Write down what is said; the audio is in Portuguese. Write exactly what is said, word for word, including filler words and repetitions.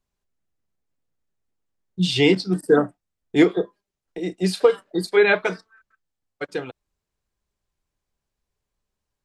Gente do céu. Eu, eu- isso foi, isso foi na época. Pode terminar.